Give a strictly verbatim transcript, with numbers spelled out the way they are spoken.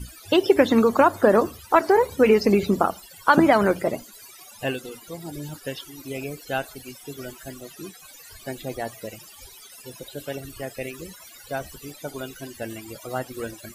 एक ही प्रश्न को क्रॉप करो और तुरंत वीडियो सोल्यूशन पाओ। अभी डाउनलोड करें। हेलो दोस्तों, हमें यहाँ प्रश्न दिया गया चार से बीस के गुणनखंडों की संख्या ज्ञात करें। तो सबसे पहले हम क्या करेंगे, चार से बीस का गुणनखंड कर लेंगे, अभाज्य गुणनखंड।